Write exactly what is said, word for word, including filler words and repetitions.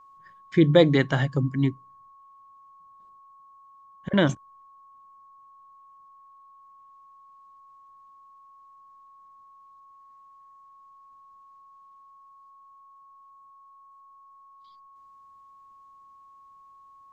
Feedback देता है company को, है ना।